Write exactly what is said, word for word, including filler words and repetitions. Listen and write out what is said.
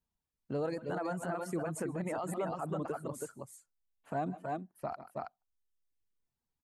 لدرجه ان انا بنسى نفسي وبنسى الدنيا اصلا لحد ما تخلص. فاهم فاهم ف... ف...